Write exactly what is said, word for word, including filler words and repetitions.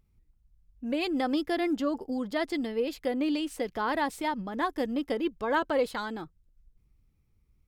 में नमींकरणजोग ऊर्जा च नवेश करने लेई सरकार आसेआ मना करने करी बड़ा परेशान आं।